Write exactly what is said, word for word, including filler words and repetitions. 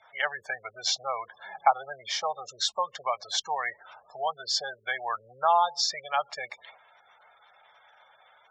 everything but this note. Out of the many shelters we spoke to about the story, the one that said they were not seeing an uptick